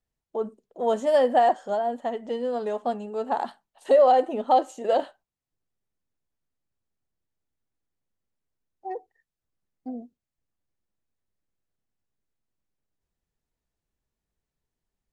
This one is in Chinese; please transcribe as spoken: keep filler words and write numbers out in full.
我我现在在荷兰才是真正的流放宁古塔，所以我还挺好奇的。嗯，